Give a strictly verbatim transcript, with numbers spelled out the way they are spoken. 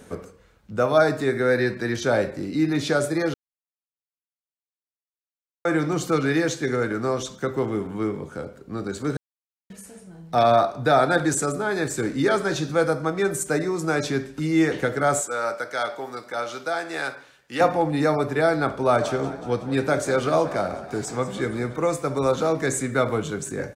Вот. Давайте, говорит, решайте. Или сейчас режем. Говорю, ну что же, режьте, говорю, ну какой вы, вы выход? Ну, то есть выход. А, да, она без сознания, все. И я, значит, в этот момент стою, значит, и как раз а, такая комнатка ожидания. Я помню, я вот реально плачу, вот мне так себя жалко, то есть вообще, мне просто было жалко себя больше всех.